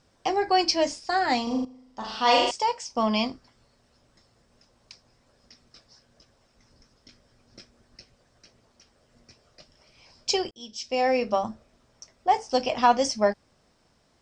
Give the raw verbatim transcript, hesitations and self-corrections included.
and we're going to assign the highest exponent to each variable. Let's look at how this works.